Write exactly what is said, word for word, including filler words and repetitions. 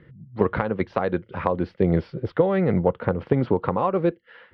we're kind of excited how this thing is, is going and what kind of things will come out of it.